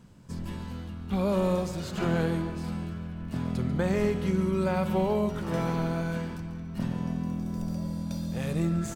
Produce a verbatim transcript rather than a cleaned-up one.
Pulls the strings to make you laugh or cry, and in